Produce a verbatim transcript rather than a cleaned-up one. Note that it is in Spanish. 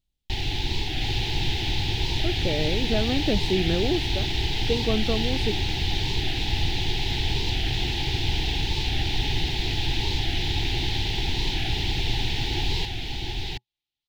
Ok, realmente sí, me gusta que en cuanto a música,